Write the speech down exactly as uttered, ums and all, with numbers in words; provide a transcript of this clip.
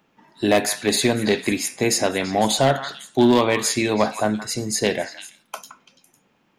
La expresión de tristeza de Mozart pudo haber sido bastante sincera.